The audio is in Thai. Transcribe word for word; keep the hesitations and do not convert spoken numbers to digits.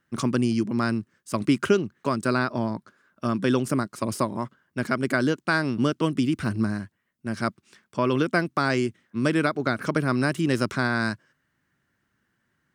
คอมพานีอยู่ประมาณสองปีครึ่งก่อนจะลาออกเอ่อไปลงสมัครสสนะครับในการเลือกตั้งเมื่อต้นปีที่ผ่านมานะครับพอลงเลือกตั้งไปไม่ได้รับโอกาสเข้าไปทำหน้าที่ในสภา